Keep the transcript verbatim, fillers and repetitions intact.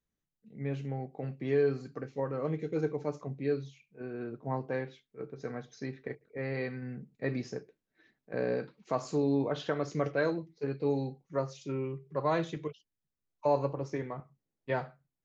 mesmo com pesos e por aí fora. A única coisa que eu faço com pesos, uh, com halteres, para ser mais específico, é, é, é bíceps. Uh, faço, acho que chama-se martelo, ou seja, estou com os braços para baixo e depois roda para cima. Yeah.